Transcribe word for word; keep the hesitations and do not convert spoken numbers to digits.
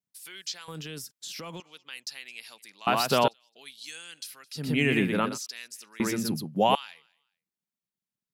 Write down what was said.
food challenges, struggled with maintaining a healthy lifestyle, or yearned for a community that understands the reasons why